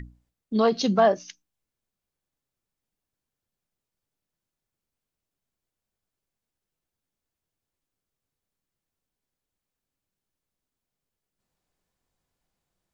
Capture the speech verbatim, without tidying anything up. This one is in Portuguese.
Noite Bus.